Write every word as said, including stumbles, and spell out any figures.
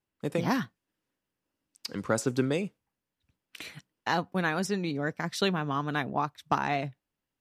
I think. Yeah. Impressive to me. Uh, when I was in New York, actually, my mom and I walked by